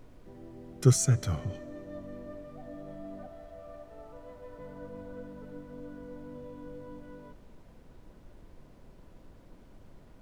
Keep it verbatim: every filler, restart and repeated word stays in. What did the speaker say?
to settle.